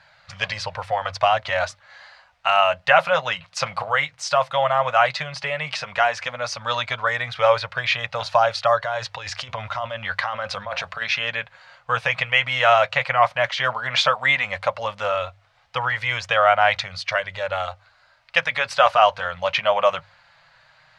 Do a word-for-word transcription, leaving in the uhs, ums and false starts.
the Diesel Performance Podcast. Uh, definitely some great stuff going on with iTunes, Danny. Some guys giving us some really good ratings. We always appreciate those five-star guys. Please keep them coming. Your comments are much appreciated. We're thinking maybe uh, kicking off next year, we're going to start reading a couple of the the reviews there on iTunes to try to get uh get the good stuff out there and let you know what other